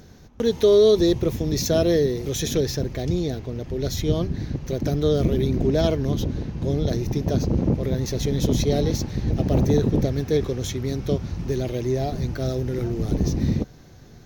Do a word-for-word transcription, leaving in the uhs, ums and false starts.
Sobre todo de profundizar el proceso de cercanía con la población, tratando de revincularnos con las distintas organizaciones sociales a partir justamente del conocimiento de la realidad en cada uno de los lugares.